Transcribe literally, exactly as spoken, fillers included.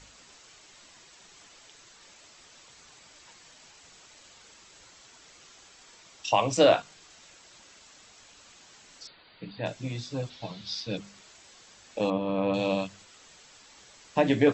黄色，等一下，绿色、黄色，呃，它有没有